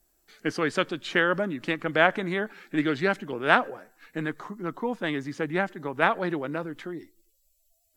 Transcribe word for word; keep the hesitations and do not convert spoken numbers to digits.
And so he sets a cherubim. You can't come back in here. And he goes, you have to go that way. And the, the cool thing is he said, you have to go that way to another tree.